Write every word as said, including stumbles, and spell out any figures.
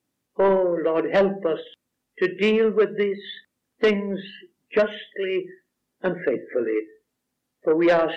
Oh, Lord, help us to deal with these things justly and faithfully, for we ask